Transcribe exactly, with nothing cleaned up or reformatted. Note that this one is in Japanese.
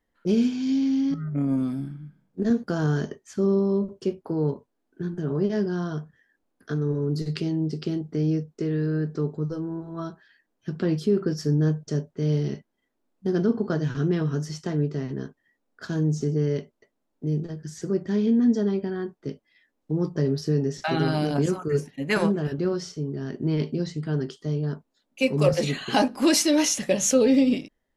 えー、うん。なんか、そう、結構、なんだろう、親が、あの、受験、受験って言ってると、子供は、やっぱり窮屈になっちゃって、なんかどこかで羽目を外したいみたいな感じで、ね、なんかすごい大変なんじゃないかなって思ったりもするんですけど、なんああ、かよく、そうですね。でも、なんだろう、両親がね、両親からの期待が結構私重すぎて、反抗してましたから、そういう